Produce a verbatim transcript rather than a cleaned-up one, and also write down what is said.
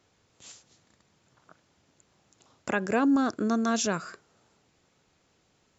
программа на ножах